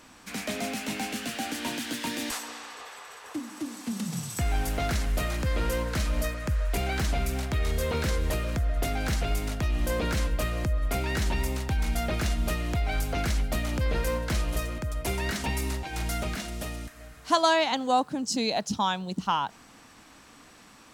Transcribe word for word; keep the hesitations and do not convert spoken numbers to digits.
Hello and welcome to A Time with Heart.